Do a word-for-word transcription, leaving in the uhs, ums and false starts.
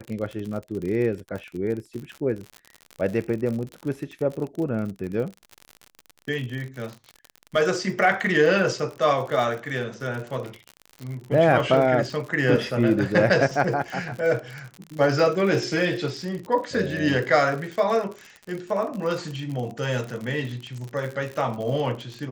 quem gosta de natureza, cachoeira, esse tipo de coisa. Vai depender muito do que você estiver procurando, entendeu? Entendi, cara. Mas assim, pra criança tal, cara, criança, é foda. Continua é, achando que eles são criança, né? Filhos, é. É, mas adolescente, assim, qual que você é. diria, cara? Me falaram, me falaram um lance de montanha também, de tipo, pra ir pra Itamonte, esse